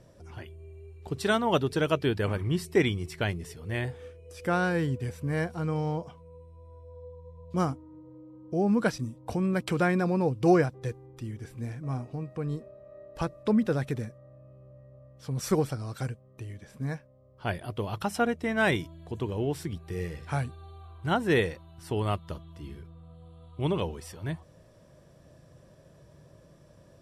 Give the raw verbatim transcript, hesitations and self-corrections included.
はい、こちらの方がどちらかというとやっぱりミステリーに近いんですよね。近いですね。あのまあ大昔にこんな巨大なものをどうやってっていうですね、まあ本当にパッと見ただけでその凄さがわかるっていうですね。はい、あと明かされてないことが多すぎて、はい、なぜそうなったっていうものが多いですよね。